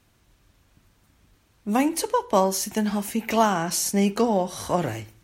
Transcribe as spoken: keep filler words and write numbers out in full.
Faint o bobl sydd yn hoffi glas neu goch orau?